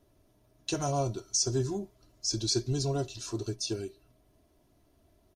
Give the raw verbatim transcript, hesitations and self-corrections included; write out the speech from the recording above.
Camarades, savez-vous, c'est de cette maison-là qu'il faudrait tirer.